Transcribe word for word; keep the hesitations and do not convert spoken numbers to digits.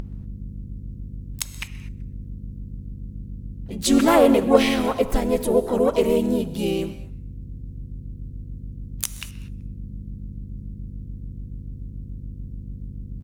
July nĩguo heho ĩtanyĩtwo gũkorwo ĩrĩ nyingĩ.